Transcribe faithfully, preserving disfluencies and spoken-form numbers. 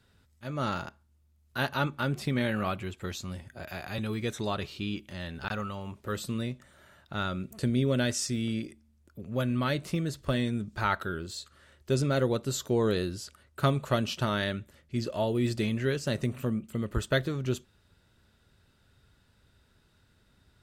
I'm uh I, I'm I'm Team Aaron Rodgers personally. I, I know he gets a lot of heat, and I don't know him personally. Um, to me, when I see when my team is playing the Packers, doesn't matter what the score is. Come crunch time, he's always dangerous. And I think from from a perspective of just